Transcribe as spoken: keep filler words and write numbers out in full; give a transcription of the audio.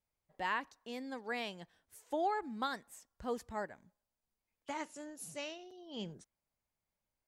back in the ring four months postpartum. That's insane.